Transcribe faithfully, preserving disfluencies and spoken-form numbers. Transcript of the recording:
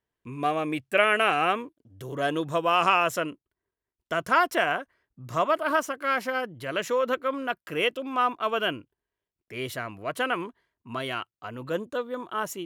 मम मित्राणां दुरनुभवाः आसन्, तथा च भवतः सकाशात् जलशोधकं न क्रेतुं माम् अवदन्, तेषां वचनं मया अनुगन्तव्यम् आसीत्।